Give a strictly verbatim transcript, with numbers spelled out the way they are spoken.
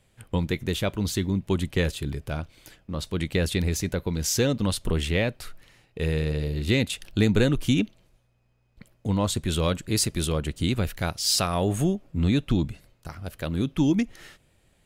Vamos ter que deixar para um segundo podcast ali, tá? Nosso podcast ainda recém está começando, nosso projeto. É... Gente, lembrando que o nosso episódio, esse episódio aqui vai ficar salvo no YouTube, tá? Vai ficar no YouTube.